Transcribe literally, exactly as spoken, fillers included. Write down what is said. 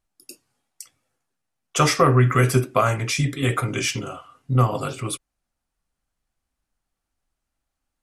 Joshua regretted buying a cheap air conditioner, now that it was